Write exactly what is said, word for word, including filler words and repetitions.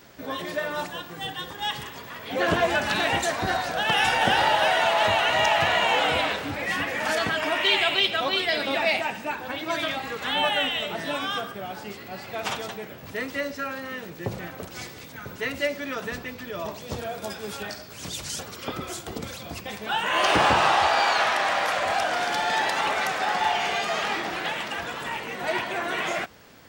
前転しられないように前転前転来るよ前転来るよ呼吸しろよ呼吸してしっかり来る